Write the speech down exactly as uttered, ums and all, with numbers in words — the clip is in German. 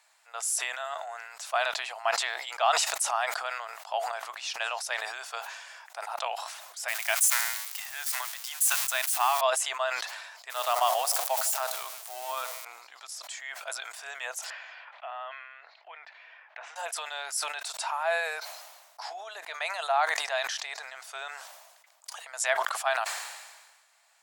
in der Szene, und weil natürlich auch manche ihn gar nicht bezahlen können und brauchen halt wirklich schnell auch seine Hilfe. Dann hat auch seine ganzen Gehilfen und Bediensteten, sein Fahrer ist jemand, den er da mal rausgeboxt hat, irgendwo, ein übelster Typ, also im Film jetzt. Ähm, und das ist halt so eine, so eine total coole Gemengelage, die da entsteht in dem Film, die mir sehr gut gefallen hat.